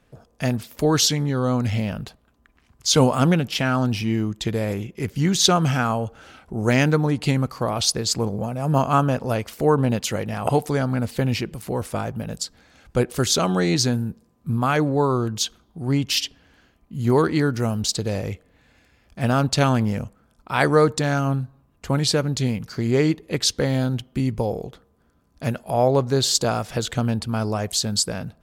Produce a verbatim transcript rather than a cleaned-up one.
and forcing your own hand. So I'm going to challenge you today. If you somehow randomly came across this little one, I'm, I'm at like four minutes right now. Hopefully I'm going to finish it before five minutes. But for some reason, my words reached your eardrums today. And I'm telling you, I wrote down twenty seventeen, create, expand, be bold. And all of this stuff has come into my life since then.